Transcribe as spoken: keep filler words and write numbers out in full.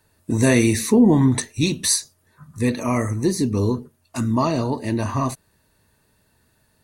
They formed heaps that are visible a mile and a half.